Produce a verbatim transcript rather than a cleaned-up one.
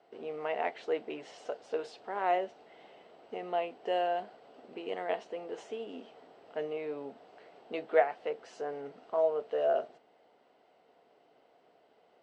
You might actually be so, so surprised. It might uh, be interesting to see a new, new graphics and all of the